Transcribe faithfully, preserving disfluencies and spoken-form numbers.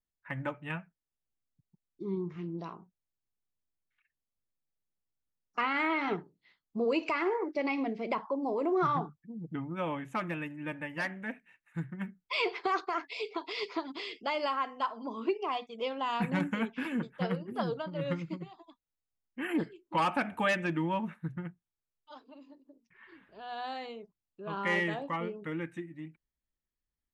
Hành động nhá. Ừ, hành động. À, muỗi cắn cho nên mình phải đập con muỗi đúng không? Đúng rồi, sao nhận lần lần này nhanh đấy. Đây là hành động mỗi ngày chị đều làm nên chị chị tưởng tượng nó được. Quá thân quen rồi đúng không? Ơi, Ok, rồi tới qua phiên tới lượt chị đi.